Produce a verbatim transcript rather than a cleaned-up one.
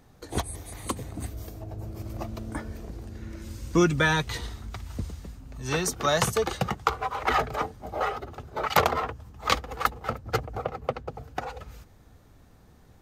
Put back this plastic.